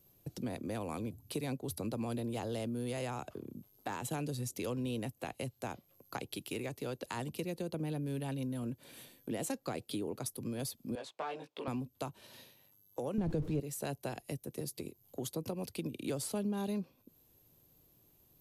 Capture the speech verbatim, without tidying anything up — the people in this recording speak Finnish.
että me, me ollaan niin kirjan kustantamoiden jälleenmyyjä ja pääsääntöisesti on niin, että, että kaikki kirjat, joita, äänikirjat, joita meillä myydään, niin ne on yleensä kaikki julkaistu myös, myös painettuna, mutta on näköpiirissä, että, että tietysti kustantamotkin jossain määrin